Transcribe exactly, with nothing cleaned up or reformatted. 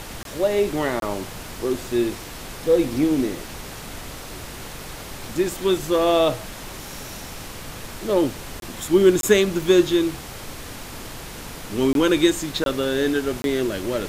Playground versus The Unit. This was, uh, you know, we were in the same division. When we went against each other, it ended up being like, what, a